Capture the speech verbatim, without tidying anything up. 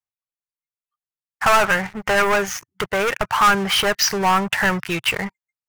However, there was debate upon the ship's long-term future.